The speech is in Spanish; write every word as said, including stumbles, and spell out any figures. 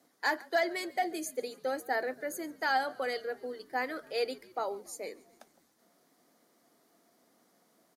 Actualmente el distrito está representado por el Republicano Erik Paulsen.